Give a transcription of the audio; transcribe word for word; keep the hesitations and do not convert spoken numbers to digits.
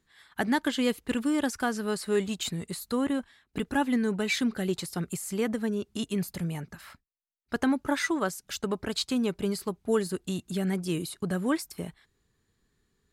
Однако же я впервые рассказываю свою личную историю, приправленную большим количеством исследований и инструментов. Потому прошу вас, чтобы прочтение принесло пользу и, я надеюсь, удовольствие,